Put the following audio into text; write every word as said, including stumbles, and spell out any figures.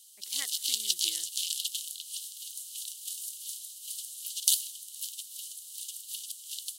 I can't see you, dear.